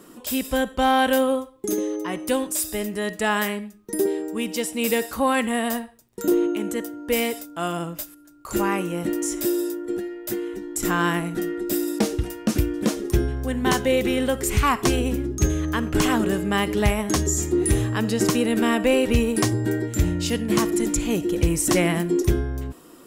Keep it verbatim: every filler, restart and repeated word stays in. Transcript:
Keep a bottle, I don't spend a dime. We just need a corner and a bit of quiet time. When my baby looks happy, I'm proud of my glance. I'm just feeding my baby, shouldn't have to take a stand.